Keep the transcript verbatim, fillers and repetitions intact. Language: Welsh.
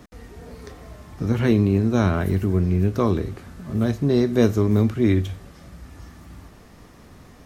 Bydd y rheiny yn dda i rywun un Nadolig, ond wnaeth neb feddwl mewn pryd.